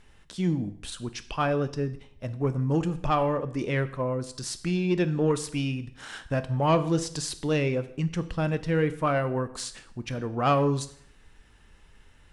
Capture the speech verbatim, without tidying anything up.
cubes which piloted and were the motive power of the air cars to speed and more speed, that marvelous display of interplanetary fireworks which had aroused